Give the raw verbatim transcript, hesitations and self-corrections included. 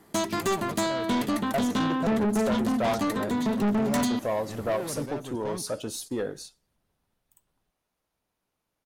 As independent studies document, Neanderthals developed simple tools such as spears.